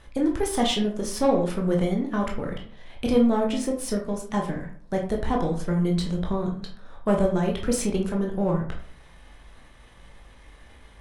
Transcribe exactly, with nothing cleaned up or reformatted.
In the procession of the soul from within outward, it enlarges its circles ever, like the pebble thrown into the pond, or the light proceeding from an orb.